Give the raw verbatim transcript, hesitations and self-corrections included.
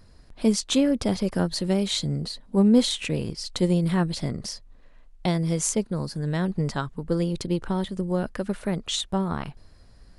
His geodetic observations were mysteries to the inhabitants, and his signals on the mountaintop were believed to be part of the work of a French spy.